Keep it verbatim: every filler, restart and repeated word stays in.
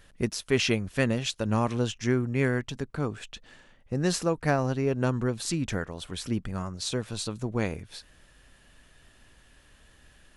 Its fishing finished, the Nautilus drew nearer to the coast. In this locality a number of sea turtles were sleeping on the surface of the waves.